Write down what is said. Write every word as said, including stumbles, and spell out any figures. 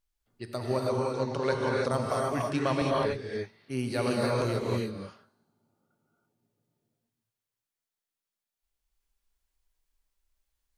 Y están jugando con controles con trampa últimamente. Y ya lo están cogiendo.